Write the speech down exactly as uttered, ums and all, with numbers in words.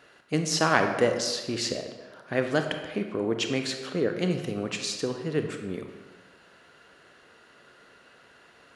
"Inside this," he said, "I have left a paper which makes clear anything which is still hidden from you."